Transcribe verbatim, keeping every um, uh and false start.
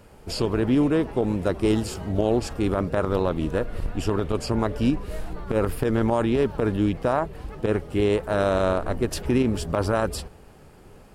Sobreviure com d'aquells molts que hi van perdre la vida i sobretot som aquí per fer memòria i per lluitar perquè eh, aquests crims basats